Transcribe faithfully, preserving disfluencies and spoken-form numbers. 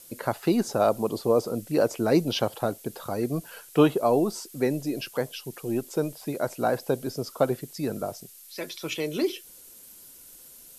Cafés haben oder sowas und die als Leidenschaft halt betreiben, durchaus, wenn sie entsprechend strukturiert sind, sich als Lifestyle-Business qualifizieren lassen. Selbstverständlich.